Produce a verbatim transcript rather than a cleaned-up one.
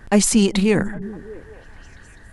I see it here.